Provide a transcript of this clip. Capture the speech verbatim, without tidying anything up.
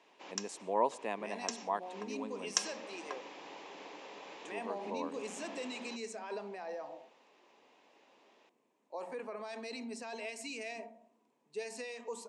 and this moral stamina has marked New England to her glory. और फिर फरमाया मेरी मिसाल ऐसी है जैसे उस